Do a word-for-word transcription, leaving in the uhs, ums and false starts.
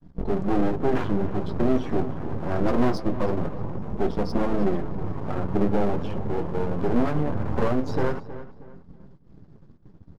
То есть более точно по встречу нормандский формат. То есть основные переговорщики — это Германия, Франция,